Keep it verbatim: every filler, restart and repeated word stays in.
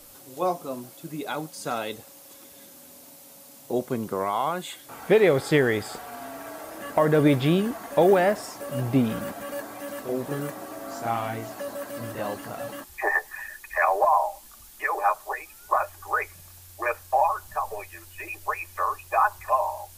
Welcome to the outside open garage video series R W G O S D Oversized Delta. Hello, you have reached Russ Green with R W G Racers dot com.